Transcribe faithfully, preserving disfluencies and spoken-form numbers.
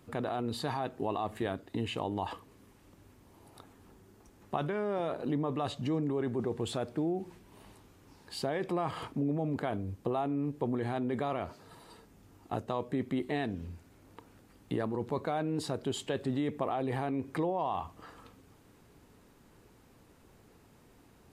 keadaan sehat walafiat insya-Allah. Pada lima belas Jun dua ribu dua puluh satu, saya telah mengumumkan Pelan Pemulihan Negara atau P P N yang merupakan satu strategi peralihan keluar